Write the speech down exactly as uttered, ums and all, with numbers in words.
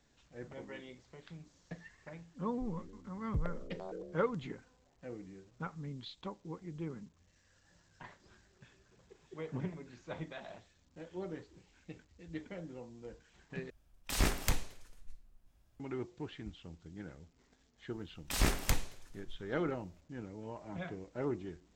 Remember any expressions, Frank? Oh, well, well, hold you. Hold you. That means stop what you're doing. when, when would you say that? Uh, well, it, it depends on the... the somebody were pushing something, you know, shoving something. You'd say, hold on, you know, or I yeah. thought, hold you.